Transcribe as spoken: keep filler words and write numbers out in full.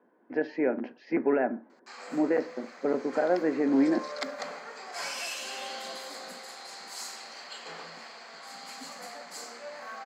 si volem, modestes però tocades de genuïnes.